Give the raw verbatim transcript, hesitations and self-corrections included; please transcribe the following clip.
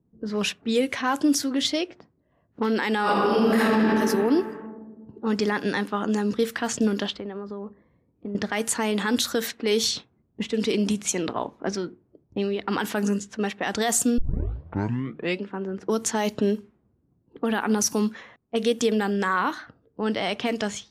so Spielkarten zugeschickt von einer unbekannten Person. Und die landen einfach in seinem Briefkasten und da stehen immer so in drei Zeilen handschriftlich bestimmte Indizien drauf. Also irgendwie am Anfang sind es zum Beispiel Adressen, irgendwann sind es Uhrzeiten oder andersrum. Er geht dem dann nach und er erkennt, dass